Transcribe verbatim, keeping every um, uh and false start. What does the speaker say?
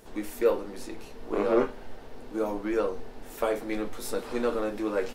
we feel the music. We mm-hmm. are we are real. Five million percent. We're not gonna do like